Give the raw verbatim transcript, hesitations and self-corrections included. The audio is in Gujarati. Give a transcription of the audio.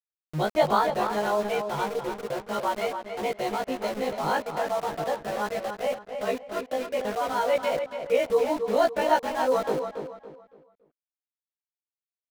મધ્ય ભારત ગણનારાઓને તારું દૂધ રખાવાને અને તેમાંથી તેમને બહાર નીકળવામાં મદદ કરવાને બદલે વૈશ્વિક તરીકે ગણવામાં આવે છે. એ જોવું ક્રોધ પેદા કરનારું હતું.